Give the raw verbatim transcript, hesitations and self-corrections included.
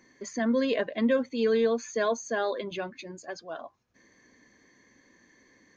Assembly of endothelial cell-cell injunctions as well.